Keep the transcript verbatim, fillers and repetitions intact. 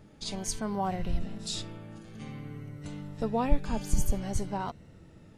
from water damage. The water cop system has a valve